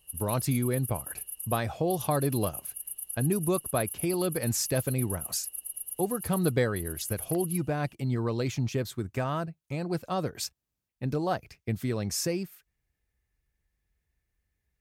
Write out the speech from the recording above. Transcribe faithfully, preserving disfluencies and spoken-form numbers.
Brought to you in part by Wholehearted Love, a new book by Caleb and Stephanie Rouse. Overcome the barriers that hold you back in your relationships with God and with others, and delight in feeling safe